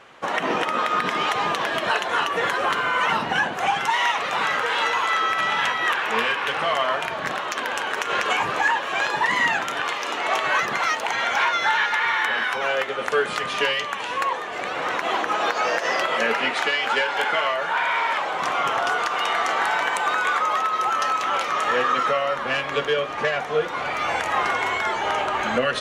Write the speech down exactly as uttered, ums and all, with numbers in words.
Hit the car. Red flag in the first exchange. As the exchange hit the car. Hit the car, Vanderbilt Catholic. North